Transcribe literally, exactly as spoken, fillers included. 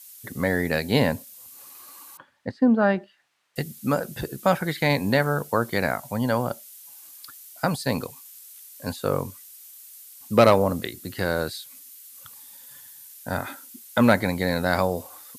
married again. It seems like it motherfuckers can't never work it out. Well, you know what? I'm single, and so, but I want to be because uh, I'm not going to get into that whole